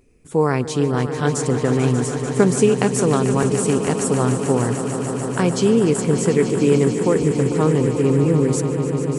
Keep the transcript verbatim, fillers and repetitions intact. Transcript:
four I G like constant domains, from C epsilon one to C epsilon four. I G is considered to be an important component of the immune response.